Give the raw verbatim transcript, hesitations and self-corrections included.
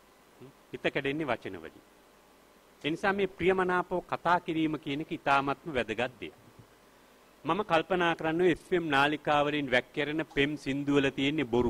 හිත කැඩෙන්නේ වචන වලින්. ඒ නිසා මේ ප්‍රියමනාපව කතා කිරීම කියන එක ඉතාමත්ම වැදගත් දෙයක්. මම කල්පනා කරන්නේ එෆ් එම් නාලිකාවලින් වැක්කිරෙන පෙම් සින්දුවල තියෙන බොරු.